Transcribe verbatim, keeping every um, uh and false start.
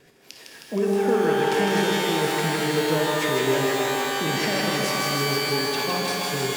With her, the king of England committed adultery, and the inhabitants of the earth were taught to